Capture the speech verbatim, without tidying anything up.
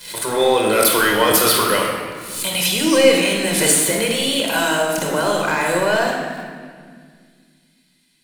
comfortable, and that's where he wants us, we're going. And if you live in the vicinity of the Well of Iowa,